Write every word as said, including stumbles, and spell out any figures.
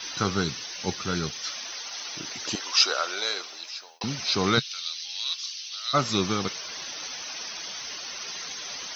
כבד או כליות. כאילו שהלב ראשון שולט על המוח, ואז זה עובר